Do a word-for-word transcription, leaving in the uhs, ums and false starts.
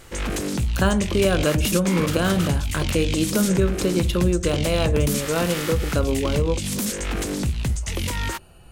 kandi ku yagarukire omu Uganda akeegaita omu by'obutegyeki obu Uganda yabaire nerwanirira obugabo bwayo bw'okufuga